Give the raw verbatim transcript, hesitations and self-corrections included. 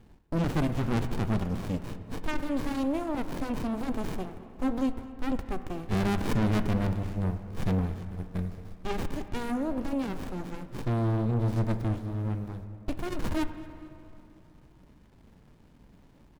Uma série de jornais por conta do sítio. Páginas em mil novecentos e noventa e cinco. Público ponto pt. Era absolutamente original. Sem mais, apenas. Este é o Hugo Daniel Souza. Sou um dos editores do Jornal. E como foi?